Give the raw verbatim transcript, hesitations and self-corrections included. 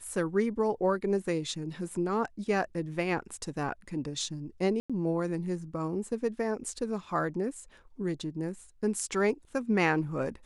cerebral organization has not yet advanced to that condition any more than his bones have advanced to the hardness, rigidness, and strength of manhood.